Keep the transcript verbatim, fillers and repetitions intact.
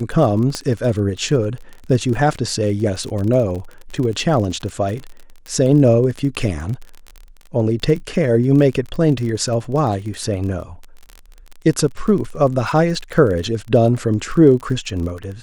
comes, if ever it should, that you have to say yes or no to a challenge to fight, say no if you can. Only take care you make it plain to yourself why you say no. It's a proof of the highest courage if done from true Christian motives.